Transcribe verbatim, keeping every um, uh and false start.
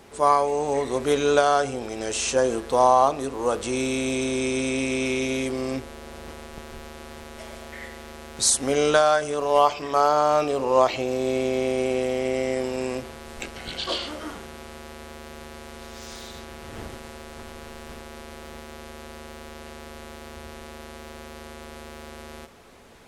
فأعوذ بالله من الشيطان الرجيم بسم الله الرحمن الرحيم